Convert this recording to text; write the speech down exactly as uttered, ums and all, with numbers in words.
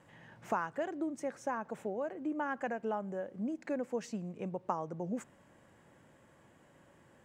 Vaker doen zich zaken voor die maken dat landen niet kunnen voorzien in bepaalde behoeften.